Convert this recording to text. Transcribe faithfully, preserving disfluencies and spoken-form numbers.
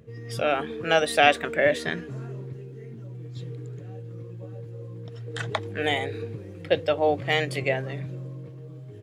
So another size comparison. And then put the whole pen together.